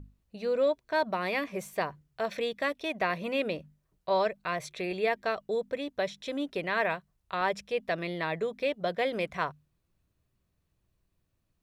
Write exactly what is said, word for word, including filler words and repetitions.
Europe का बायाँ हिस्सा, अफ़्रीका के दाहिने में, और आस्ट्रेलिया का ऊपरी पश्चिमी किनारा, आज के तमिलनाडु के बगल में था.